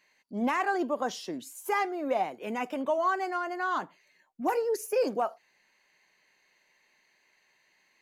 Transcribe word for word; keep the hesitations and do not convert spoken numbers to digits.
Natalie Brochu, Samuel, and I can go on and on and on. What are you seeing? Well,